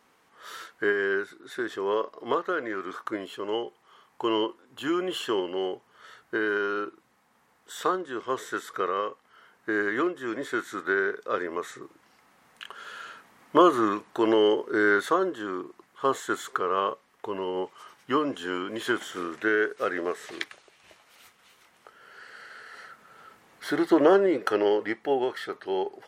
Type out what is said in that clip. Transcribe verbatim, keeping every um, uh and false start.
えー、聖書はマタイによる福音書のこのじゅうに章の、えー、さんじゅうはち節から、えー、よんじゅうに節であります。まずこの、えー、さんじゅうはち節からこのよんじゅうに節であります。すると何人かの律法学者と